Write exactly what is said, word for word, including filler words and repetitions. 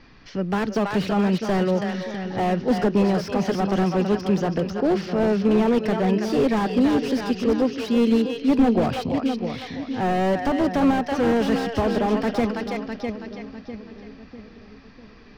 w bardzo określonym celu w uzgodnieniu z Konserwatorem Wojewódzkim Zabytków w minionej kadencji radni wszystkich klubów przyjęli jednogłośnie. To był temat, że hipodrom, tak jak